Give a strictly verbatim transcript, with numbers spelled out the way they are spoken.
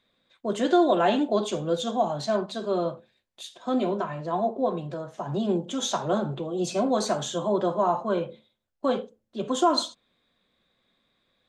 我觉得我来英国久了之后，好像这个吃喝牛奶，然后过敏的反应就少了很多。以前我小时候的话会，会也不算是。